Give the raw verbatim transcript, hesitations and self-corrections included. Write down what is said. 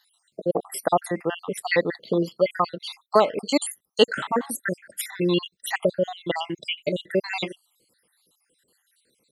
It started with this started with his record, but it just it comes with me and and